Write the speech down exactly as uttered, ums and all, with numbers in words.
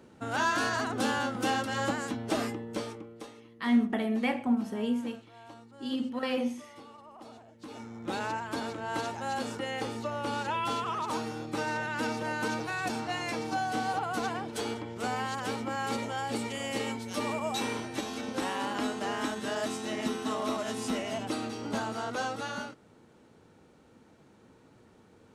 a emprender, como se dice. Y pues